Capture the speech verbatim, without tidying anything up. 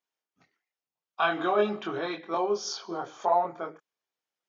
I'm going to hate those who have found that